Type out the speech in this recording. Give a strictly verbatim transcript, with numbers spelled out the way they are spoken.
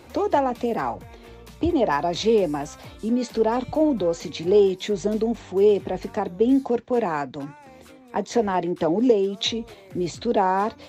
toda a lateral. Peneirar as gemas e misturar com o doce de leite usando um fouet para ficar bem incorporado. Adicionar então o leite, misturar